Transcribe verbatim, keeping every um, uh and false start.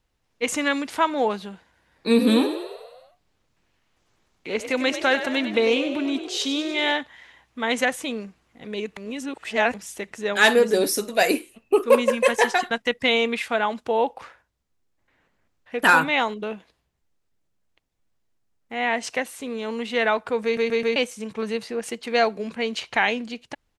Esse não é muito famoso. Uhum. Esse tem uma história também bem bonitinha, mas assim, é meio tenso. Já, se você quiser um Ai, meu filmezinho, Deus, tudo bem. filmezinho pra assistir na T P M, chorar um pouco, Tá. recomendo. É, acho que assim, eu no geral que eu vejo é esses. Inclusive, se você tiver algum pra indicar, indique